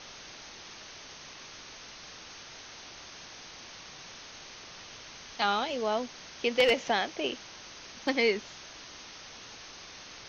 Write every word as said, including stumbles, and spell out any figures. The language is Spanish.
Ay, wow, qué interesante. Pues,